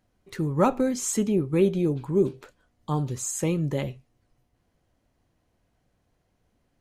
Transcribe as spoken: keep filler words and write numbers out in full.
to Rubber City Radio Group on the same day.